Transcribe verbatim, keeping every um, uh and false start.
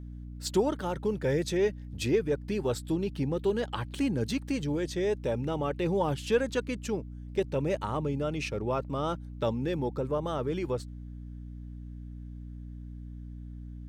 store કારકુન કહે છે, જે વ્યક્તિ વસ્તુની કિંમતોને આટલી નજીકથી જુએ છે, તેમના માટે હું આશ્ચર્યચકિત છું કે તમે આ મહિનાની શરૂઆતમાં તમને મોકલવામાં આવેલી વસ્તુ